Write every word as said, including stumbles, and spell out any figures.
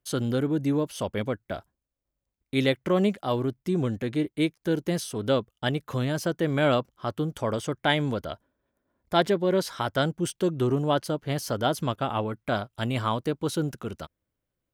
संदर्भ दिवप सोंपें पडटा. इलॅक्ट्रॉनीक आवृत्ती म्हणटकीर एक तर तें सोदप आनी खंय आसा तें मेळप हातूंत थोडोसो टायम वता. ताच्या परस हातांत पुस्तक धरून वाचप हें सदांच म्हाका आवडटा आनी हांव तें पसंत करतां.